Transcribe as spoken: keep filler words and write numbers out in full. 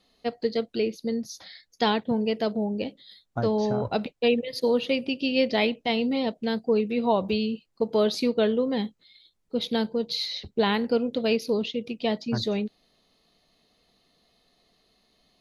अब तो जब प्लेसमेंट्स स्टार्ट होंगे तब होंगे। तो अच्छा। अभी कहीं मैं सोच रही थी कि ये राइट टाइम है, अपना कोई भी हॉबी को परस्यू कर लूं मैं, कुछ ना कुछ प्लान करूं। तो वही सोच रही थी क्या चीज अच्छा। ज्वाइन।